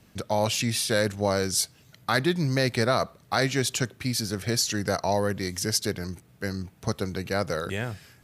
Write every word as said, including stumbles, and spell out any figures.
all she said was, I didn't make it up. I just took pieces of history that already existed and, and put them together. Yeah.